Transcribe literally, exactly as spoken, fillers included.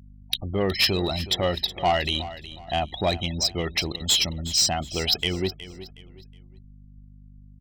virtual and third-party uh, plugins, virtual instruments, samplers, everything.